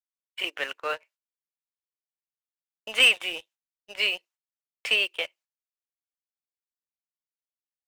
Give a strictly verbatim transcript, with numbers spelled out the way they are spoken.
जी, बिल्कुल। जी, जी। जी, ठीक है।